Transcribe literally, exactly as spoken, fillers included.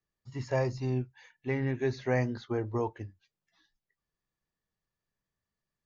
Once decisive, Lineker's ranks were broken.